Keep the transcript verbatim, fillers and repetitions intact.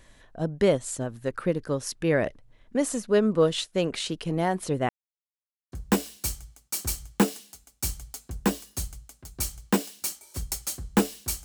abyss of the critical spirit? Missus Wimbush thinks she can answer that.